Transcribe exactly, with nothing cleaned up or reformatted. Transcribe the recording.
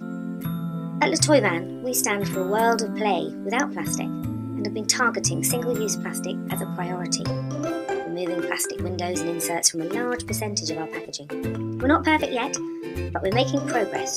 At Le Toyman, we stand for a world of play without plastic and have been targeting single-use plastic as a priority, removing plastic windows and inserts from a large percentage of our packaging. We're not perfect yet, but we're making progress